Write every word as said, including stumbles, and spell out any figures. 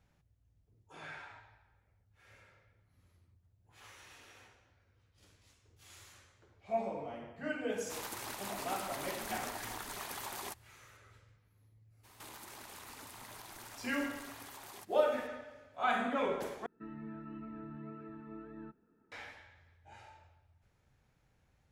Oh my goodness. Come on, last one, make it count. Two, one. All right, here we go.